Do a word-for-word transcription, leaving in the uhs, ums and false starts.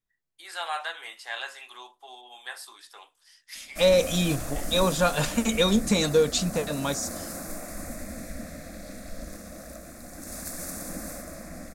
Isoladamente, elas em grupo me assustam. É, Ivo, eu já, eu entendo, eu te entendo, mas